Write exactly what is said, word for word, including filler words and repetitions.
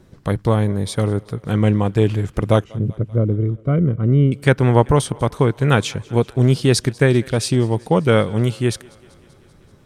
пайплайны, сервисы, эм эль-модели в продакшене и так далее в реал-тайме, они к этому вопросу подходят иначе. Вот у них есть критерии красивого кода, у них есть